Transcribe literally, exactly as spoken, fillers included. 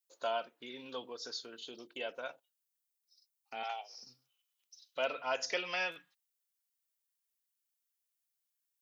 रफ्तार इन लोगों से शुरू किया था। हाँ, पर आजकल मैं